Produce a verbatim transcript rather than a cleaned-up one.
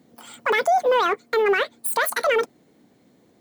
Bernanke, Morrill, and Lamar stressed economic